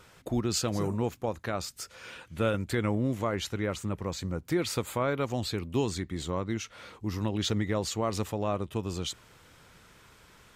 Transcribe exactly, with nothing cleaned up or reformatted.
Coração Sim. é o novo podcast da Antena um, vai estrear-se na próxima terça-feira, vão ser doze episódios. O jornalista Miguel Soares a falar todas as